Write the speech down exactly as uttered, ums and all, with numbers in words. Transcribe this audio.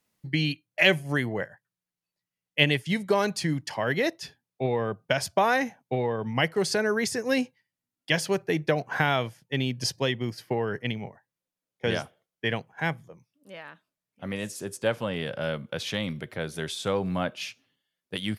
be everywhere. And if you've gone to Target or Best Buy or Micro Center recently, guess what they don't have any display booths for anymore? Because yeah. they don't have them. Yeah. I mean, it's it's definitely a, a shame because there's so much that you